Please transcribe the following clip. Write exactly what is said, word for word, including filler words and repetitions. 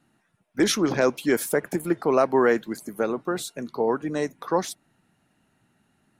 This will help you effectively collaborate with developers and coordinate cross